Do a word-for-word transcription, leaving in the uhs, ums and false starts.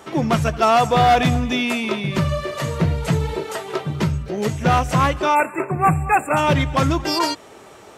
కుమసకాబారింది ఊట్ల సాయి కార్తిక్ ఒక్కసారి పలుకు